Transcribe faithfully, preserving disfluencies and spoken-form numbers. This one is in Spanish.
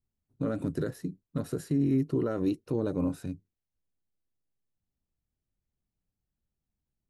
No la encontré así. No sé si tú la has visto o la conoces.